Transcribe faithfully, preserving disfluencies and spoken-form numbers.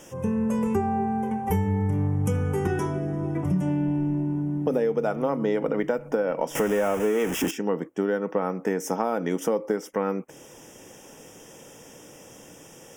හොඳයි ඔබ දන්නවා මේ වන විටත් ඔස්ට්‍රේලියාවේ විශේෂයෙන්ම වික්ටෝරියානු ප්‍රාන්තයේ සහ නිව් සවුත් වේල්ස් ප්‍රාන්තයේ